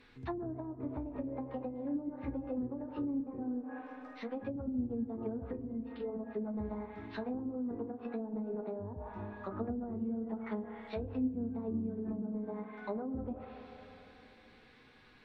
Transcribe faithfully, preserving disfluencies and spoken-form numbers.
あの裏を消されてるだけで見るもの全て幻なんだろう。全ての人間が共通認識を持つのなら、それはもう幻ではないのでは？心のありようとか、精神状態によるものなら、おのおの別。